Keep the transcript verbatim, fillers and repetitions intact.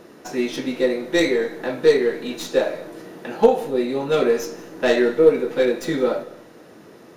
capacity should be getting bigger and bigger each day. And hopefully you'll notice that your ability to play the tuba